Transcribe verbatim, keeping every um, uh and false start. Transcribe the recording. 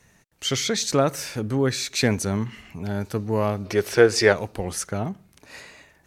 Przez sześć lat byłeś księdzem. To była diecezja opolska.